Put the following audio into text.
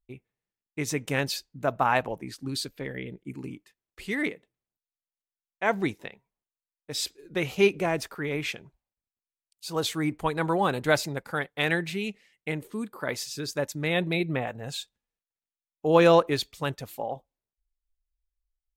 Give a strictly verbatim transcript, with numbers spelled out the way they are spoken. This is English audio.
is against the Bible, these Luciferian elite, period. Everything. They hate God's creation. So let's read point number one, addressing the current energy and food crises. That's man-made madness. Oil is plentiful.